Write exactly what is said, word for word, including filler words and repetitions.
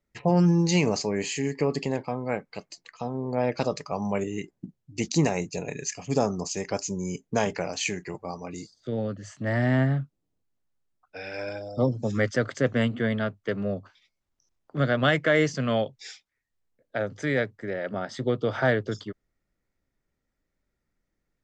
日本人はそういう宗教的な考え方、考え方とかあんまりできないじゃないですか。普段の生活にないから宗教があまり。そうですね。ええ、もうめちゃくちゃ勉強になって、もう、なんか毎回その、あの通訳で、まあ仕事入るとき